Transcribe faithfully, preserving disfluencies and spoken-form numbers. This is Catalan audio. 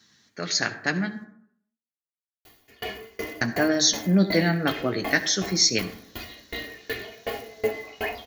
del certamen, les cantades no tenen la qualitat suficient.